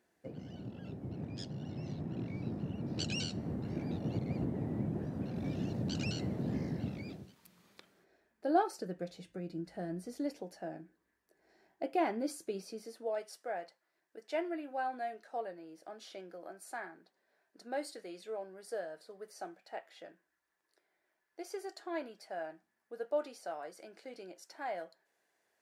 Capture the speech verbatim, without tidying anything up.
The last of the British breeding terns is little tern. Again, this species is widespread, with generally well-known colonies on shingle and sand, and most of these are on reserves or with some protection. This is a tiny tern, with a body size, including its tail,